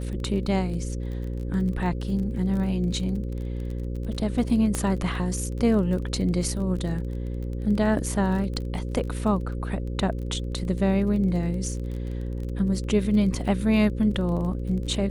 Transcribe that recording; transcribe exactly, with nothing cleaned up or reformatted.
for two days, unpacking and arranging, but everything inside the house still looked in disorder, and outside a thick fog crept up to the very windows and was driven into every open door and choked